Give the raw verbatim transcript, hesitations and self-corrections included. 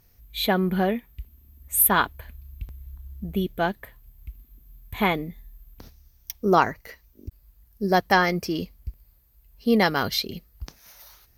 शंभर sap, Deepak pen, lark, Lata auntie, Hina Maushi.